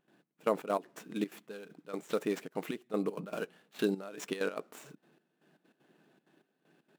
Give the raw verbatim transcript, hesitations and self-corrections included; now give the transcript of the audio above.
framförallt lyfter den strategiska konflikten då, där Kina riskerar att